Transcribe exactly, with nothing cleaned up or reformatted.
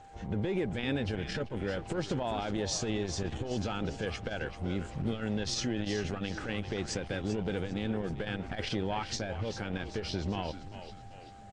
The big advantage of a triple grip, first of all, obviously, is it holds on to fish better. We've learned this through the years running crankbaits, that that little bit of an inward bend actually locks that hook on that fish's mouth.